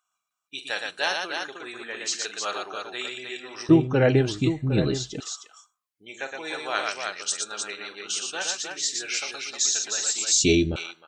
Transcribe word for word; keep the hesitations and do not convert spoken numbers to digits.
И тогда только появлялись ко двору гордые в королевских милостях. Никакое важное постановление в государстве не совершалось без согласия Сейма.